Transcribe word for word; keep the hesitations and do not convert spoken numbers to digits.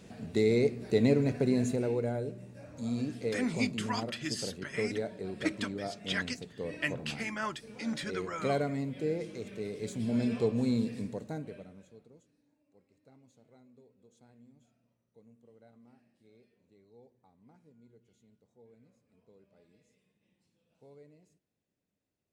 de tener una experiencia laboral y eh, continuar su trayectoria educativa en el sector formal. Eh, claramente este es un momento muy importante para nosotros porque estamos cerrando dos años con un programa que llegó a más de mil ochocientos jóvenes en todo el país, jóvenes